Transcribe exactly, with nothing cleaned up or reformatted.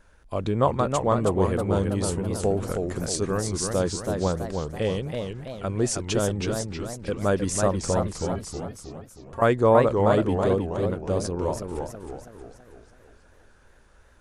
I do not much wonder we have no news from the Baltic, considering the state of the wind, and, unless it changes, it may be some time for it. Pray God it may be good when it does arrive.